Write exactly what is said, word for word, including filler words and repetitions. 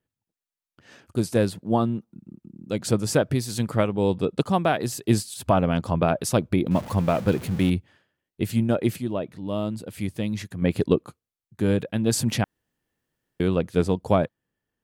Because there's one, like, so the set piece is incredible. The the combat is is Spider-Man combat. It's like beat 'em up combat, but it can be, if you know, if you like learn a few things, you can make it look good. And there's some challenges, like there's all quite